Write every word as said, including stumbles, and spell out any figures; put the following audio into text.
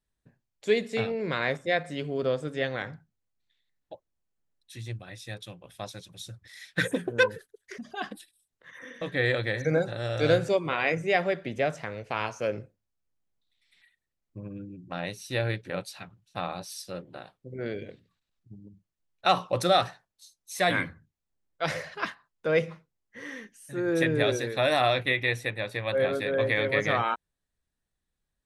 最啊，近马来西亚几乎都是这样啦。最近马来西亚做什么发生什么事嗯，？OK 只 OK，能只能呃，说马来西亚会比较常发生。嗯，马来西亚会比较常发生的、是嗯，哦，我知道了，下雨，啊，对，千条线是，很好，OK OK，千条线万条线对不对？，OK 挺 OK 不错 OK，啊。